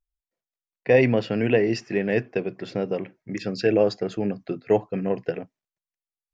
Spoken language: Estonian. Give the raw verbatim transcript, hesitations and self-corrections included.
Käimas on üle-eestiline ettevõtlusnädal, mis on sel aastal suunatud rohkem noortele.